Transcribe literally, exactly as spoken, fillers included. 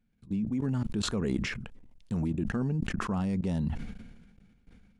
We were not discouraged, and we determined to try again.